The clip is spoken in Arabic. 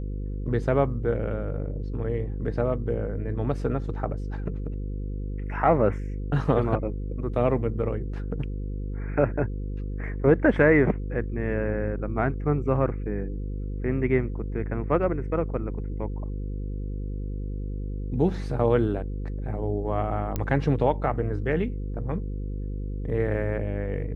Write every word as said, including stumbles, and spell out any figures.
بسبب آه، اسمه ايه، بسبب آه، ان الممثل نفسه اتحبس. اتحبس؟ يا نهار أبيض. ده تهرب من الضرايب. طب انت شايف ان لما انت مان ظهر في في اند جيم، كنت كان مفاجأة بالنسبة لك ولا كنت متوقع؟ بص هقول لك، هو ما كانش متوقع بالنسبه لي، تمام. آه،